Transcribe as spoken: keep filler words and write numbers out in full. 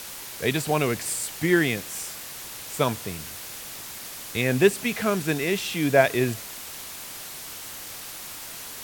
They just want to experience something. And this becomes an issue that is